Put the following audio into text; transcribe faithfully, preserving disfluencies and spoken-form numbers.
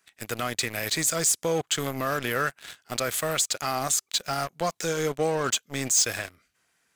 in the nineteen eighties. I spoke to him earlier and I first asked uh, what the award means to him.